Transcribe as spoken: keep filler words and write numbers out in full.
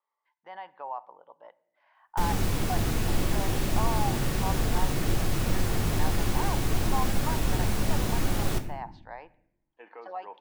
Then I'd go up a little bit. Uh, but, oh, all the time. And I was like, wow, it's all the money, but I think I'm running really fast, right? It goes so real I,